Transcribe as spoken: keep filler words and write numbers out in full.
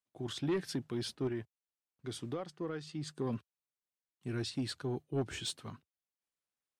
курс лекций по истории государства российского и российского общества.